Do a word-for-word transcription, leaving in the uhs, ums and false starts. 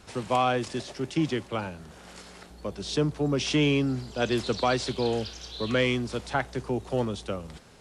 revised its strategic plan, but the simple machine that is the bicycle remains a tactical cornerstone.